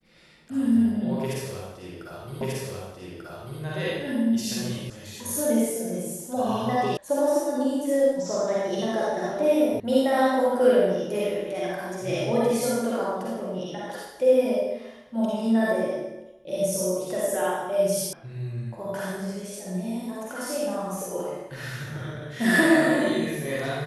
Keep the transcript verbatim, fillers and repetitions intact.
オーケストラっていうかオーケストラっていうかみんなで一緒に。そうですそうです。もうみんなで、そもそも人数もそんなにいなかったので、みんなコンクールに出るみたいな感じで、オーディションとかも特になくて、もうみんなで演奏をひたすら練習、こう感じでしたね。懐かしいな、すごい。いいですね。